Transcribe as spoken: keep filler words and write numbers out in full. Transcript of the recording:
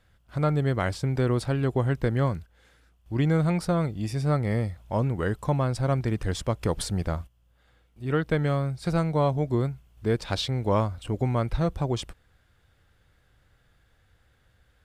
하나님의 말씀대로 살려고 할 때면 우리는 항상 이 세상에 언웰컴한 사람들이 될 수밖에 없습니다. 이럴 때면 세상과 혹은 내 자신과 조금만 타협하고 싶